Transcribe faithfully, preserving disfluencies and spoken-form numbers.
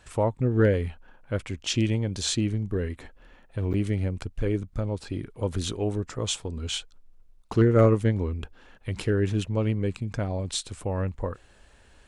Falkner Wray, after cheating and deceiving Brake, and leaving him to pay the penalty of his over-trustfulness, cleared out of England and carried his money-making talents to foreign parts.